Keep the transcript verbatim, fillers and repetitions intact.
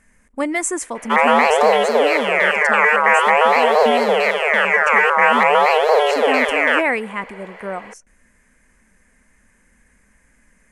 When Missus Fulton came upstairs a little later to tell Phyllis that the black man had come to take her in, she found two very happy little girls.